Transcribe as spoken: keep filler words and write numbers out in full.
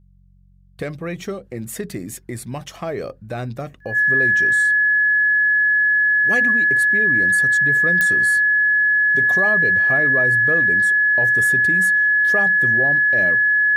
Temperature in cities is much higher than that of villages. Why do we experience such differences? The crowded high-rise buildings of the cities trap the warm air